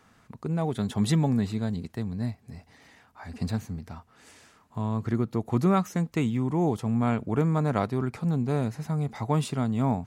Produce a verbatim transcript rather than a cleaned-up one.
뭐 끝나고 저는 점심 먹는 시간이기 때문에 네. 아, 괜찮습니다. 어, 그리고 또 고등학생 때 이후로 정말 오랜만에 라디오를 켰는데 세상에 박원 씨라니요.